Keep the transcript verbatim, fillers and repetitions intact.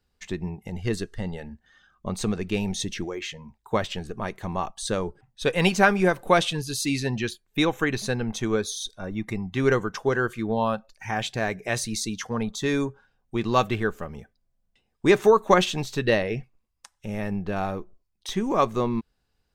interested in, in his opinion on some of the game situation questions that might come up. So so anytime you have questions this season, just feel free to send them to us. Uh, you can do it over Twitter if you want, hashtag S E C twenty-two. We'd love to hear from you. We have four questions today, and uh, two of them